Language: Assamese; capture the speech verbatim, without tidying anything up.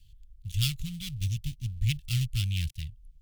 ঝাৰখণ্ডত বহুতো উদ্ভিদ আৰু প্ৰাণী আছে।